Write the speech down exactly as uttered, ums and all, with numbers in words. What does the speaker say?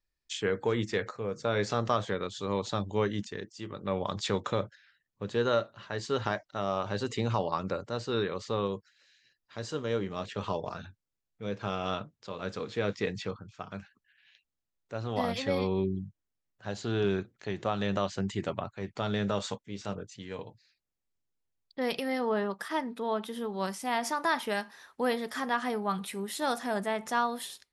学过一节课，在上大学的时候上过一节基本的网球课，我觉得还是还呃还是挺好玩的，但是有时候还是没有羽毛球好玩，因为它走来走去要捡球很烦。但是网对，因为球还是可以锻炼到身体的吧，可以锻炼到手臂上的肌肉。对，因为我有看多，就是我现在上大学，我也是看到还有网球社，他有在招